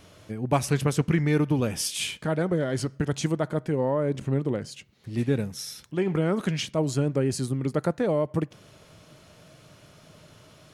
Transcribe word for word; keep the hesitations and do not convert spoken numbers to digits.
é, o bastante para ser o primeiro do leste. Caramba, a expectativa da K T O é de primeiro do leste. Liderança. Lembrando que a gente está usando aí esses números da K T O porque